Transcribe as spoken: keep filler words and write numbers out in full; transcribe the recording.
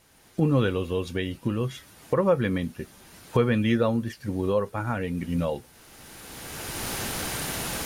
Uno de los dos vehículos, probablemente, fue vendido a un distribuidor Panhard en Grenoble.